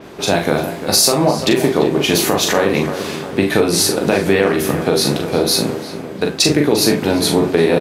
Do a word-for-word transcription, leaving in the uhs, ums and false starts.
attacker are somewhat difficult, which is frustrating because they vary from person to person. The typical symptoms would be a